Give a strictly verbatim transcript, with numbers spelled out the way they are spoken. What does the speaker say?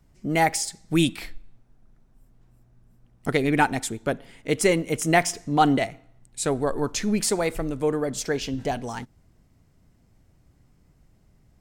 next week. Okay, maybe not next week, but it's in it's next Monday. So we're we're two weeks away from the voter registration deadline.